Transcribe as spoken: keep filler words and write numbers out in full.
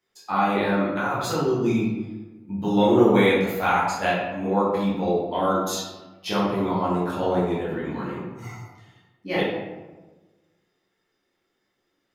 I am absolutely blown away at the fact that more people aren't jumping on and calling in every morning. It